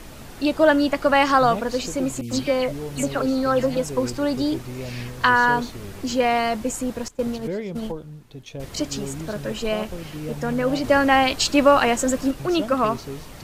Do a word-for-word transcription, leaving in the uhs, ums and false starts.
je kolem ní takové halo, protože si myslím, že by to o ní mělo vědět spoustu lidí a že by si ji prostě měli přečíst, protože je to neuvěřitelné čtivo a já jsem zatím u nikoho